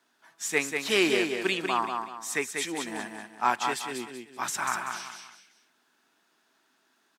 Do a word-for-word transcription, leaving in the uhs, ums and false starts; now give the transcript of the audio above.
se încheie prima secțiune a acestui pasaj.